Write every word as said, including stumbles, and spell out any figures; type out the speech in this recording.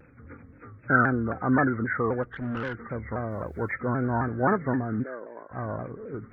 And I'm not even sure what to make of uh, what's going on. One of them I know, uh,